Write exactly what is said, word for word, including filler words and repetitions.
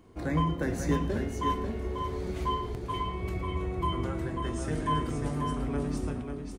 treinta y siete. Cámara treinta y siete, vamos a ver la vista, la vista.